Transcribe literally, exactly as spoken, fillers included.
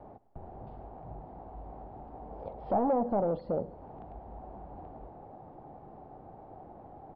Самое хорошее.